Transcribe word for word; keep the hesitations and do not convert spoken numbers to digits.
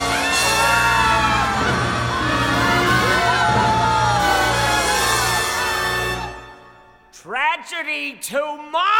Tragedy to my